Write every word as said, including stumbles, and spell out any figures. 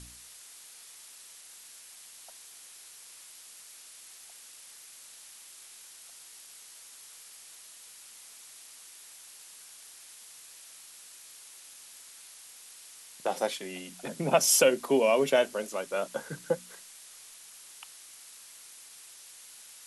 That's actually, that's so cool. I wish I had friends like that.